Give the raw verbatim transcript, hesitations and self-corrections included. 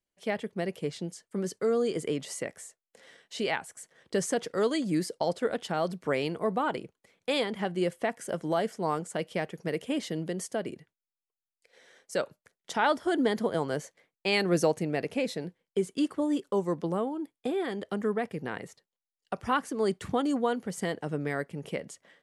psychiatric medications from as early as age six. She asks, does such early use alter a child's brain or body? And have the effects of lifelong psychiatric medication been studied? So, childhood mental illness and resulting medication is equally overblown and underrecognized. Approximately twenty-one percent of American kids